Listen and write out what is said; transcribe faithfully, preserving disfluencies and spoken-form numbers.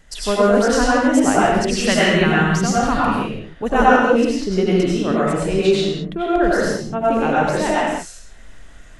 For the first time in his life, Mister Sending found himself talking, without the least timidity or hesitation, to a person of the other sex.